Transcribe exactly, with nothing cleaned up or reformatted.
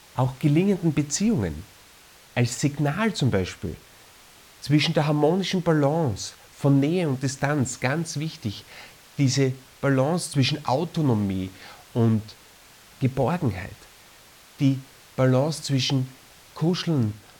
auch gelingenden Beziehungen, als Signal zum Beispiel, zwischen der harmonischen Balance von Nähe und Distanz, ganz wichtig, diese Balance zwischen Autonomie und Geborgenheit, die Balance zwischen Kuscheln